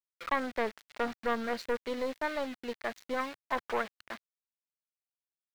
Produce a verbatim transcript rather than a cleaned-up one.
contextos donde se utiliza la implicación opuesta.